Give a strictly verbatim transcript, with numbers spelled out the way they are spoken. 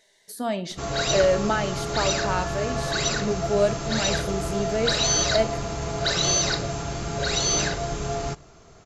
Ações uh, mais palpáveis no corpo, mais visíveis, uh,